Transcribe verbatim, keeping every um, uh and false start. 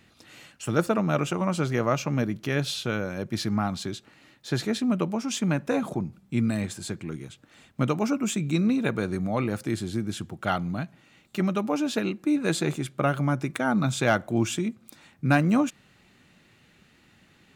Στο δεύτερο μέρος έχω να σας διαβάσω μερικές επισημάνσεις σε σχέση με το πόσο συμμετέχουν οι νέοι στις εκλογές. Με το πόσο τους συγκινεί, ρε παιδί μου, όλη αυτή η συζήτηση που κάνουμε και με το πόσες ελπίδες έχεις πραγματικά να σε ακούσει, να νιώσει